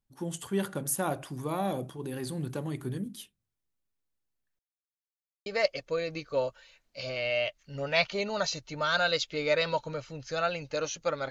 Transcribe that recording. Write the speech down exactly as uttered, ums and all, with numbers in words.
construire comme ça à tout va euh, pour des raisons notamment économiques. E poi le dico, eh, non è che in una settimana le spiegheremo come funziona l'intero supermercato.